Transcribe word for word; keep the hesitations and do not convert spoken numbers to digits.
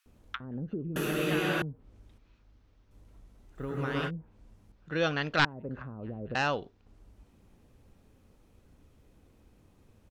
อ่านหนังสือพิมพ์รู้ไหมเรื่องนั้นกลายเป็นข่าวใหญ่แล้ว